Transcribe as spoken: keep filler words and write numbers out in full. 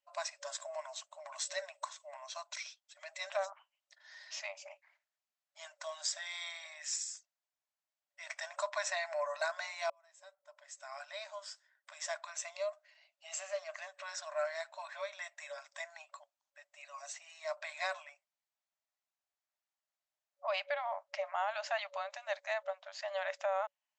capacitados como, nos, como los técnicos, como nosotros, ¿sí me entiendes? Claro. Sí, sí. Y entonces el técnico pues se demoró la media hora exacta, pues estaba lejos, pues sacó el señor, y ese señor dentro de su rabia cogió y le tiró al técnico, le tiró así a pegarle. Oye, pero qué mal, o sea, yo puedo entender que de pronto el señor estaba